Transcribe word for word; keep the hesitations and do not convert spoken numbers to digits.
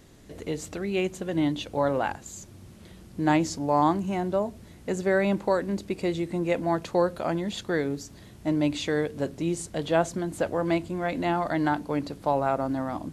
is three eighths of an inch or less. Nice long handle is very important because you can get more torque on your screws, and make sure that these adjustments that we're making right now are not going to fall out on their own.